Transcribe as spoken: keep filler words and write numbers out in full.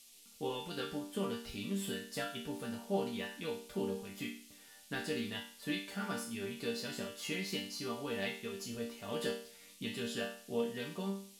我不得不做了停损，将一部分的获利啊又吐了回去。那这里呢 ，three commas 有一个小小缺陷，希望未来有机会调整，也就是、啊、我人工